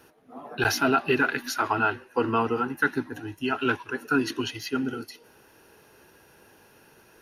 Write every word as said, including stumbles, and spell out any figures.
La sala era hexagonal, forma orgánica que permitía la correcta disposición de los dispositivos.